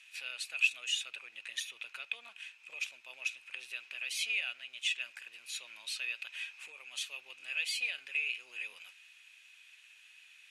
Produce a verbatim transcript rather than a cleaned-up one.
Старший научный сотрудник Института Катона, в прошлом помощник президента России, а ныне член Координационного совета Форума Свободной России Андрей Илларионов.